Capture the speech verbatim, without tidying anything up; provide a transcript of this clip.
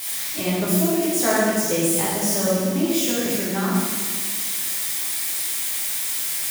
And before we get started with today's episode, make sure if you're not